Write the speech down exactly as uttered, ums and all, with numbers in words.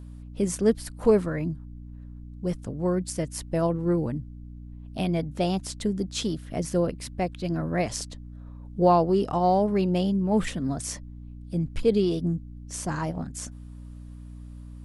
his lips quivering with the words that spelled ruin, and advanced to the chief as though expecting arrest, while we all remained motionless in pitying silence.